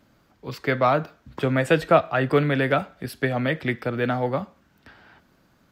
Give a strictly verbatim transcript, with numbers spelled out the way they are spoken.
उसके बाद जो मैसेज का आइकॉन मिलेगा इस पर हमें क्लिक कर देना होगा।